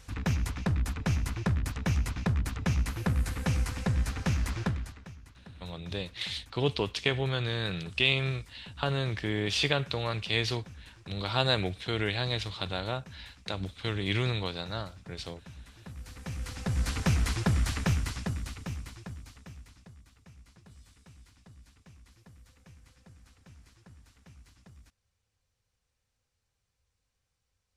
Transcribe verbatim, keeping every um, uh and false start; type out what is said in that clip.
그런 건데, 그것도 어떻게 보면은 게임 하는 그 시간 동안 계속 뭔가 하나의 목표를 향해서 가다가 딱 목표를 이루는 거잖아. 그래서